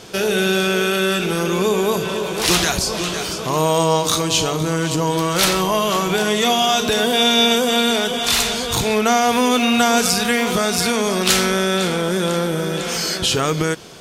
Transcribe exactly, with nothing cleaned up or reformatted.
رو دو دست آخ شب جمعه ها به یادت خونمون نظری فزونه شب